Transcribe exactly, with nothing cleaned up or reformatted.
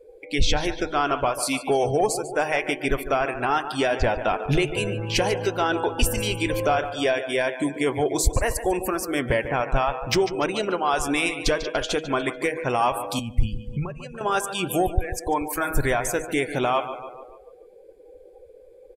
कि शाहिद खान अब्बासी को हो सकता है कि गिरफ्तार ना किया जाता, लेकिन शाहिद खान को इसलिए गिरफ्तार किया गया क्योंकि वो उस प्रेस कॉन्फ्रेंस में बैठा था जो मरियम नवाज ने जज अरशद मलिक के खिलाफ की थी। मरियम नवाज की वो प्रेस कॉन्फ्रेंस रियासत के खिलाफ